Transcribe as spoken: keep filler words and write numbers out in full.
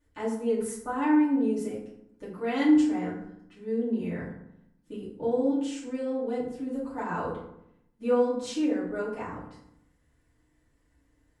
As the inspiring music, the grand tramp, drew near, the old shrill went through the crowd, the old cheer broke out.